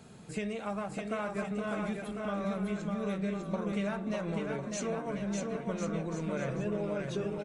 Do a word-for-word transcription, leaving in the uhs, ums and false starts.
Seni azat yatına yüz tutmağa mecbur ederiz. Bir kelat ne? Şu an tutmalarını kurulmalar.